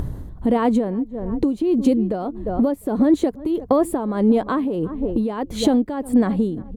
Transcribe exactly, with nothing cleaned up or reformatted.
राजन, तुझी जिद्द व सहनशक्ती असामान्य आहे, यात शंकाच नाही.